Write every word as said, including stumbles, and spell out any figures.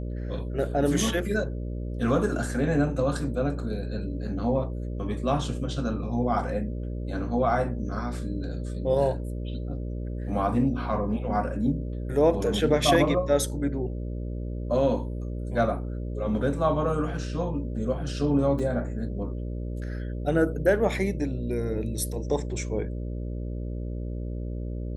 انا أنا وفي مش واد شايف. كده، الواد الاخراني ده انت واخد بالك ال- ان هو ما بيطلعش في مشهد اللي هو عرقان؟ يعني هو قاعد معاها في ال في ال اه، في الشقه، وهم قاعدين حرانين وعرقانين، اللي هو بتاع ولما شبه بيطلع شاجي بتاع بره، سكوبي دو. اه اه، جدع، ولما بيطلع بره يروح الشغل، بيروح الشغل يقعد يعرق هناك برضه. انا ده الوحيد اللي اللي استلطفته شويه.